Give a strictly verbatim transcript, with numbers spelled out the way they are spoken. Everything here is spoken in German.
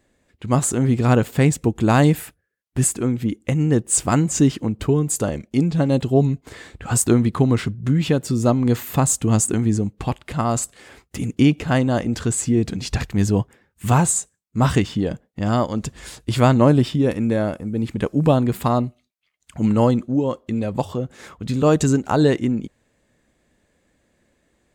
Du machst irgendwie gerade Facebook Live, bist irgendwie Ende zwanzig und turnst da im Internet rum. Du hast irgendwie komische Bücher zusammengefasst. Du hast irgendwie so einen Podcast, den eh keiner interessiert. Und ich dachte mir so, was mache ich hier? Ja, und ich war neulich hier in der, bin ich mit der U-Bahn gefahren um neun Uhr in der Woche und die Leute sind alle in